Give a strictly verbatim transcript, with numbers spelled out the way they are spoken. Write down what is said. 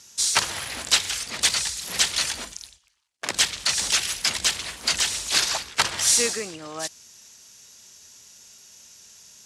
すぐに終わる。